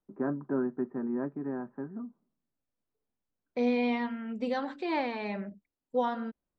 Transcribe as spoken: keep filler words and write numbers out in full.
¿Qué ámbito de especialidad quieres hacerlo? Eh, digamos que cuando